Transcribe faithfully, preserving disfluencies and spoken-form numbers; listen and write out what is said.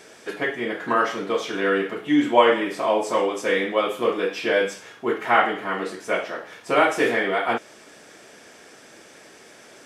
depicting a commercial industrial area, but used widely it's also, we'll say, in well floodlit sheds with carving cameras, et cetera. So that's it anyway. And